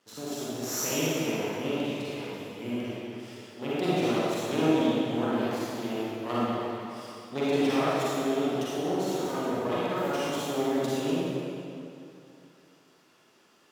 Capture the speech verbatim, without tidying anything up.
Essentially the same thing, unity, unity. LinkedIn Jobs will be more next in Monday. LinkedIn Jobs is building the tools to find the right professionals for your team